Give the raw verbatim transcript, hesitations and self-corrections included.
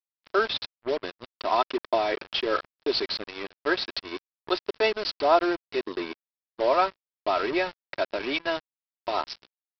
first woman to occupy a chair of physics in a university was the famous daughter of Italy, Laura Maria Caterina Fasti.